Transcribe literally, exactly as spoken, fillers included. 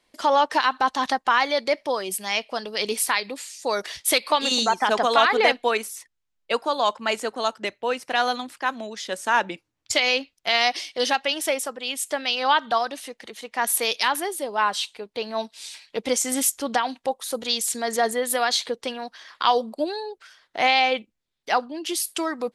Coloca a batata palha depois, né? Quando ele sai do forno. Você come com Isso, eu batata coloco palha? depois. Eu coloco, mas eu coloco depois pra ela não ficar murcha, sabe? Sei, é, eu já pensei sobre isso também. Eu adoro fi- ficar sem. Às vezes eu acho que eu tenho. Eu preciso estudar um pouco sobre isso, mas às vezes eu acho que eu tenho algum, é, algum distúrbio